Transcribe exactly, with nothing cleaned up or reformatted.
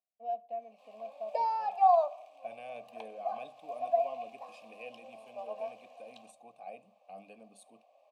بقى بتعمل الكلمه بتاعتك. انا عملته، انا طبعا ما جبتش اللي هي الليدي فينجر دي، انا جبت اي بسكوت عادي، عندنا بسكوت